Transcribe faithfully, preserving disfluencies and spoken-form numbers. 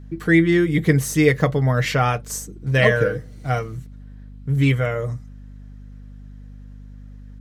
preview, you can see a couple more shots there okay. of Vivo.